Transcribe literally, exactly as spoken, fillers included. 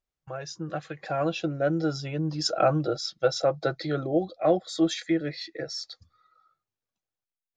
Die meisten afrikanischen Länder sehen dies anders, weshalb der Dialog auch so schwierig ist.